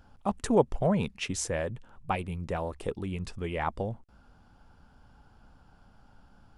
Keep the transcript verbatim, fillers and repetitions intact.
"Up to a point," she said, biting delicately into the apple.